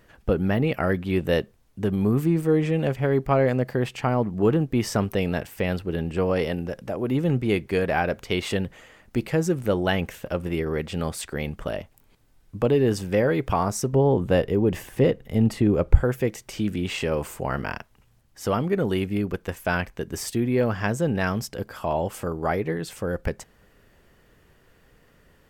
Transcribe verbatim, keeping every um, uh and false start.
but many argue that the movie version of Harry Potter and the Cursed Child wouldn't be something that fans would enjoy, and th- that would even be a good adaptation because of the length of the original screenplay. But it is very possible that it would fit into a perfect T V show format. So I'm going to leave you with the fact that the studio has announced a call for writers for a potential